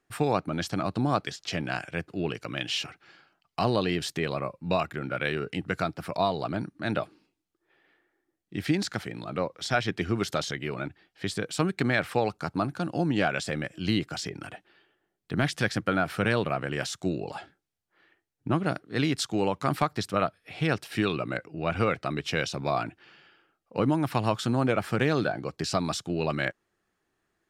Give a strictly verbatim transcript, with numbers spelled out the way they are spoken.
få att man nästan automatiskt känner rätt olika människor. Alla livsstilar och bakgrunder är ju inte bekanta för alla, men ändå. I finska Finland och särskilt i huvudstadsregionen finns det så mycket mer folk att man kan omgärda sig med likasinnade. Det märks till exempel när föräldrar väljer skola. Några elitskolor kan faktiskt vara helt fyllda med oerhört ambitiösa barn. Och i många fall har också någon deras föräldrar gått till samma skola med